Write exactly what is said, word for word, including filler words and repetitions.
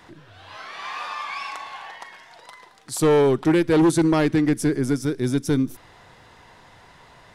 So today Telugu cinema, I think it's is it's is it's in